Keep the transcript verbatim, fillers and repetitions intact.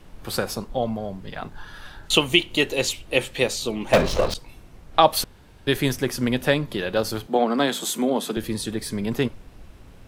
processen om och om igen. Så vilket F P S som helst alltså? Absolut. Det finns liksom inget tänk i det. Alltså, banorna är så små så det finns ju liksom ingenting